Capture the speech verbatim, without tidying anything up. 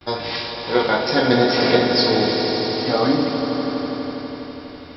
We've got about ten minutes to get this all going.